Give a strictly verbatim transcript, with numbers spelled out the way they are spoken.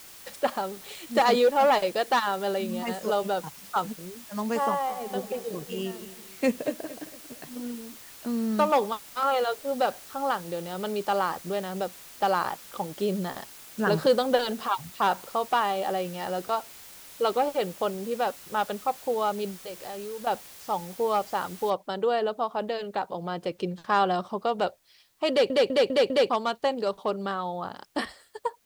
ตาม จะอายุเท่าไรก็ตาม อะไรอย่างเงีต้อ้งย เราแบบไปสอบ ขจะต้องำ ไปใช่ สอบ ต้องไปอยูู่ที่ ที่ อืม อืตลม ก มาก เลย แล้วคือแบบข้างหลังเดี๋ยวเนี้ยมันมีตลาดด้วยนะ แบบตลาดของกินน่ะ หลแัล้วง คือต้องเดินผับ ผับเข้าไป อะไรอย่างเงี้ย แล้วก็ เราก็เห็นคนที่แบบมาเป็นครอบครัว มีเด็กอายุแบบ สอง ขวบ สาม ขวบมาด้วย แล้วพอเขาเดินกลับออกมาจากกินข้าวแล้ว เขาก็แบบให้เด็ก เด็ก เด็ก เด็ก เด็กเขามาเต้นกับคนเมาอะ